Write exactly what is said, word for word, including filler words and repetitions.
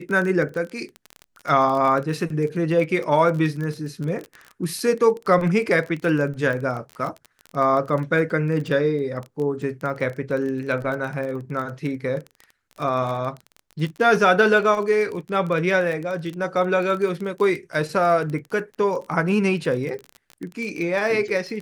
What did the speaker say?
इतना नहीं लगता कि आ, जैसे देखने जाए कि और बिजनेसेस में उससे तो कम ही कैपिटल लग जाएगा आपका। कंपेयर करने जाए आपको जितना कैपिटल लगाना है उतना ठीक है। आ, जितना ज़्यादा लगाओगे उतना बढ़िया रहेगा, जितना कम लगाओगे उसमें कोई ऐसा दिक्कत तो आनी ही नहीं चाहिए, क्योंकि एआई एक ऐसी